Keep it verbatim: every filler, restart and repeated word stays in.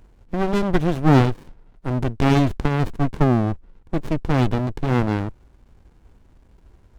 He remembered his wife, and the days past recall which he played on the piano.